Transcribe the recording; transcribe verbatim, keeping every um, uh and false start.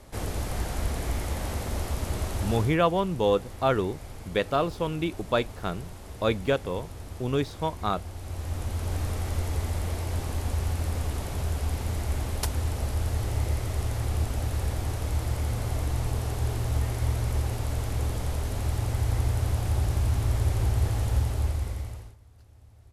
মহীৰাৱণ বধ আৰু বেতাল চণ্ডী উপাখ্যান অজ্ঞাত ঊনৈছশ আঠ